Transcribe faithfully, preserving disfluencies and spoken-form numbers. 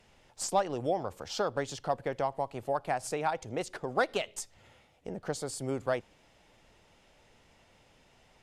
Slightly warmer for sure. Brace's Carpet Care Dog Walking forecast. Say hi to Miss Cricket in the Christmas mood right